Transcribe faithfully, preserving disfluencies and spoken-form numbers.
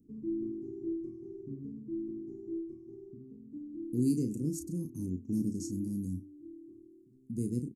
Huir el rostro al claro desengaño. Beber